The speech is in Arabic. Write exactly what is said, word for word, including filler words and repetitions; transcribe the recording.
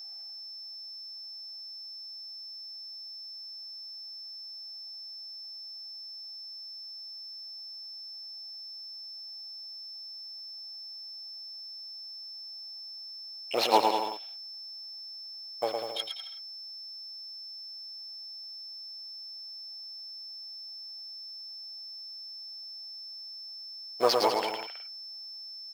مظبوط. مظبوط. مظبوط.